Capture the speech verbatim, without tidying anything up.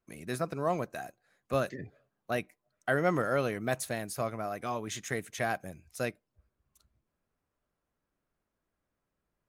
me. There's nothing wrong with that. But okay. like I remember earlier, Mets fans talking about like, oh, we should trade for Chapman. It's like,